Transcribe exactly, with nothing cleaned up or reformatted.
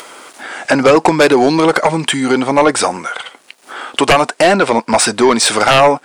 En welkom bij de wonderlijke avonturen van Alexander. Tot aan het einde van het Macedonische verhaal